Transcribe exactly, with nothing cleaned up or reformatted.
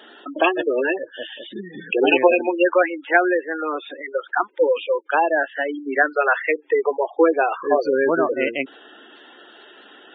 Tanto, ¿eh? Que van a poner muñecos hinchables en los en los campos o caras ahí mirando a la gente cómo juega. Joder, bueno, en...